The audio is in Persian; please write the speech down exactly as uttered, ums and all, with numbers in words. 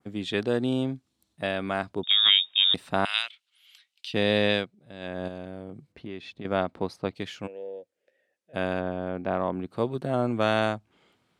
ویژه داریم، محبوب فر که پی اچ دی و پستاکشون رو در آمریکا بودن و